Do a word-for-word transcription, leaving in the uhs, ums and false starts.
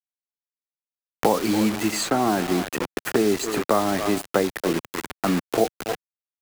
but he decided first to buy his bakery and put